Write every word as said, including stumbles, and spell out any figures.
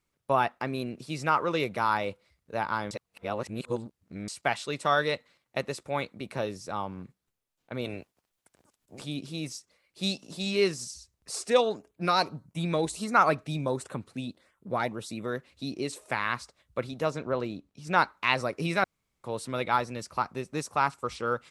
But, I mean, he's not really a guy that I'm will especially target at this point because, um, I mean, he he's he he is still not the most. He's not like the most complete wide receiver. He is fast, but he doesn't really. He's not as like he's not cool as some of the guys in this class. This this class for sure.